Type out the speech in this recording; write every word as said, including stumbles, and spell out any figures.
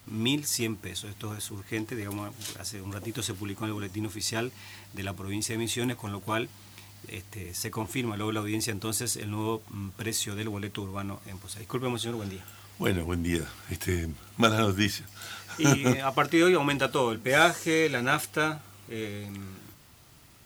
mil cien pesos. Esto es urgente, digamos, hace un ratito se publicó en el boletín oficial de la provincia de Misiones, con lo cual este, se confirma luego la audiencia entonces el nuevo precio del boleto urbano en Posadas. Disculpe, señor, buen día. Bueno, buen día. Este, mala noticia. Y eh, a partir de hoy aumenta todo, el peaje, la nafta... Eh,